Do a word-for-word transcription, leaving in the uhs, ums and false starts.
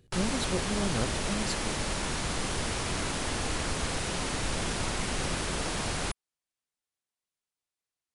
That is what you are not asking.